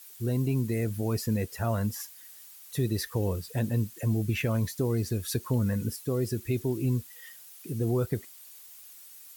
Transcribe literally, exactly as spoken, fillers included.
lending their voice and their talents to this cause. And, and, and we'll be showing stories of Sekun and the stories of people in the work of